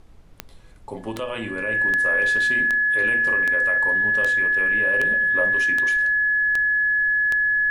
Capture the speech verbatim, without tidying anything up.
Konputagailu eraikuntza ez ezik, elektronika eta konmutazio teoria ere landu zituzten.